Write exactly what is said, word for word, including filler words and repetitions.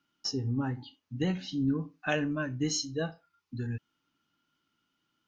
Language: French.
C'est Mike Delfino, Alma décida de le